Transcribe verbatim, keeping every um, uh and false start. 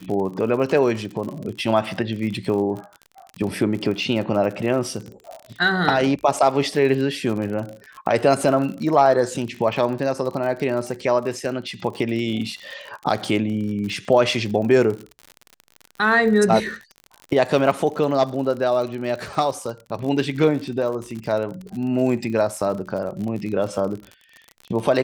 Pô, eu lembro até hoje, quando eu tinha uma fita de vídeo que eu, de um filme que eu tinha quando eu era criança. Aham. Aí passava os trailers dos filmes, né? Aí tem uma cena hilária, assim, tipo, eu achava muito engraçada quando eu era criança, que ela descendo, tipo, aqueles aqueles postes de bombeiro, Ai, meu sabe? Deus. E a câmera focando na bunda dela de meia calça, a bunda gigante dela, assim, cara, muito engraçado, cara, muito engraçado. Tipo, eu falei,